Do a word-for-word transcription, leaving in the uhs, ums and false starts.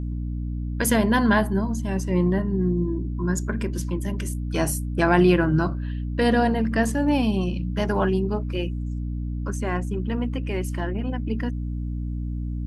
pues se vendan más, ¿no? O sea, se vendan más porque pues piensan que ya, ya valieron, ¿no? Pero en el caso de, de Duolingo, que, o sea, simplemente que descarguen la aplicación